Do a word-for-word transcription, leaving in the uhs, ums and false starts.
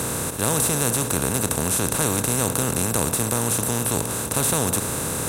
然后现在就给了那个同事，他有一天要跟领导进办公室工作，他上午就